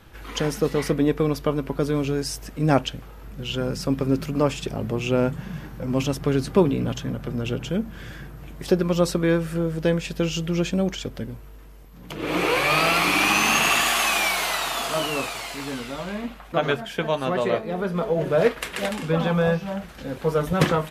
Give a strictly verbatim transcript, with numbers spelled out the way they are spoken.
Często te osoby niepełnosprawne pokazują, że jest inaczej, że są pewne trudności albo że można spojrzeć zupełnie inaczej na pewne rzeczy i wtedy można sobie, wydaje mi się też, że dużo się nauczyć od tego. Bardzo dobrze, idziemy dalej. Tam jest krzywo na dole. Ja wezmę ołówek, będziemy pozaznaczał